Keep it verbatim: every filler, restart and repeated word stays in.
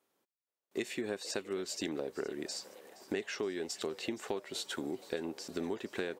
If you have several Steam libraries, make sure you install Team Fortress two and the multiplayer